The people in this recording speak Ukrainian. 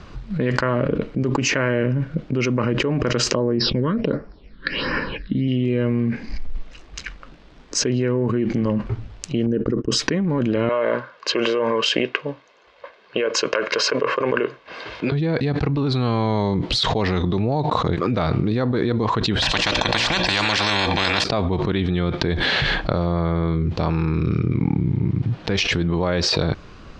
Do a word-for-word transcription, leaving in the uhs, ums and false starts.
яка докучає дуже багатьом, перестала існувати. І це є огидно і неприпустимо для цивілізованого світу. Я це так для себе формулюю. Ну, я, я приблизно схожих думок. Да, я би, я би хотів спочатку уточнити, я, можливо, би не став би порівнювати е, там, те, що відбувається